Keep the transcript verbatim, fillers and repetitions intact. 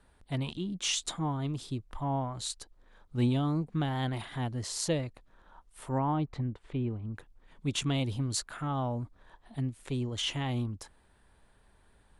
and each time he passed, the young man had a sick, frightened feeling, which made him scowl and feel ashamed.